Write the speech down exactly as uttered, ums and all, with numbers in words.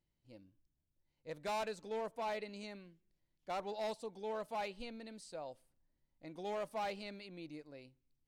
him. If God is glorified in him, God will also glorify him in himself and glorify him immediately.